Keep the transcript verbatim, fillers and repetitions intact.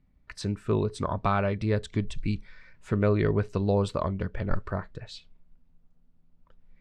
It's in full. It's not a bad idea. It's good to be familiar with the laws that underpin our practice.